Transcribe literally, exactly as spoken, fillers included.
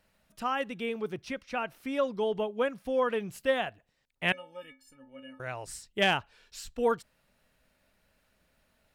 tied the game with a chip shot field goal, but went for it instead. Analytics or whatever else. Yeah, sports.